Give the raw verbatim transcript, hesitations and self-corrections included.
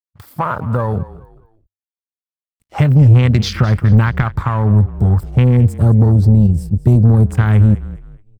though. Heavy-handed striker, knockout power with both hands, elbows, knees. Big Muay Thai. He